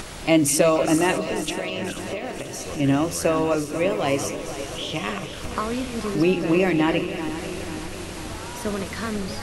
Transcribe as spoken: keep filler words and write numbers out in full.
And so, and that was a trained therapist, you know, so I realized, yeah, we, we are not... So when it comes